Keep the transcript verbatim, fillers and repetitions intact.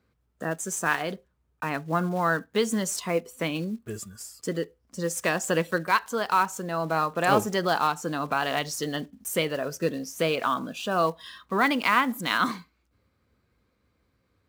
That's aside. I have one more business type thing business to di- to discuss that I forgot to let Austin know about, but I oh. also did let Austin know about it. I just didn't say that I was going to say it on the show. We're running ads now.